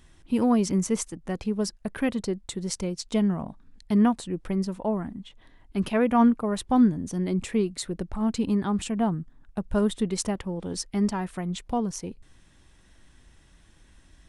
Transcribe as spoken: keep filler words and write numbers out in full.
He always insisted that he was accredited to the States General and not to the Prince of Orange, and carried on correspondence and intrigues with the party in Amsterdam, opposed to the stadholder's anti-French policy.